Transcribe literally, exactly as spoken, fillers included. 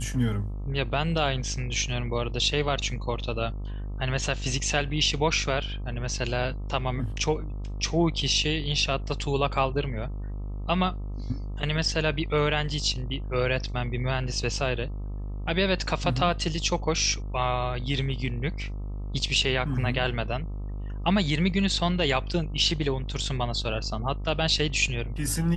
düşünüyorum. Ya ben de aynısını düşünüyorum bu arada. Şey var çünkü ortada. Hani mesela fiziksel bir işi boş ver. Hani mesela tamam ço çoğu kişi inşaatta tuğla kaldırmıyor. Ama hani mesela bir öğrenci için bir öğretmen, bir mühendis vesaire. Abi evet Hı kafa hı. tatili çok hoş. Aa, yirmi günlük. Hiçbir şey Hı aklına hı. gelmeden. Ama yirmi günün sonunda yaptığın işi bile unutursun bana sorarsan. Hatta ben şey düşünüyorum. Kesinlikle.